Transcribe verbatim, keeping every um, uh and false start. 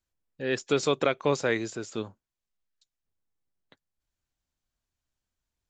Esto es otra cosa, dijiste tú.